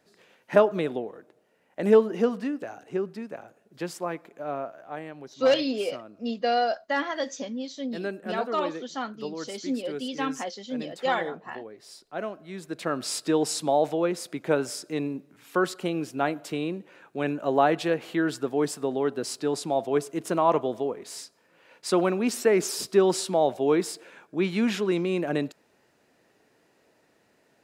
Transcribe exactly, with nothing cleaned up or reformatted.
Help me, Lord. And he'll he'll do that. He'll do that. Just like uh, I am with my son. 所以你的，但他的前提是你你要告诉上帝谁是你的第一张牌，谁是你的第二张牌。I don't use the term still small voice because in First Kings nineteen, when Elijah hears the voice of the Lord, the still small voice, it's an audible voice. So when we say still small voice, we usually mean an